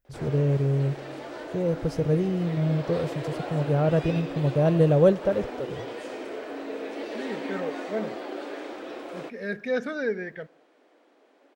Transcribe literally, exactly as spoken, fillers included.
superhéroe, que después se redime y todo eso, entonces como que ahora tienen como que darle la vuelta a la historia. Sí, pero bueno, es que, es que eso de, de